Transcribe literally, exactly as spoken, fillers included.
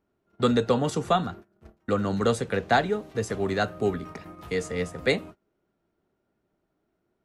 donde tomó su fama. Lo nombró secretario de Seguridad Pública, S S P,